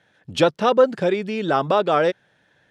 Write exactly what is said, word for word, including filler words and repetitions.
જથ્થાબંધ ખરીદી લાંબા ગાળે